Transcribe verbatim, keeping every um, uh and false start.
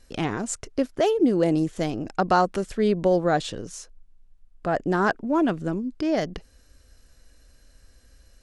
He asked if they knew anything about the three bulrushes, but not one of them did.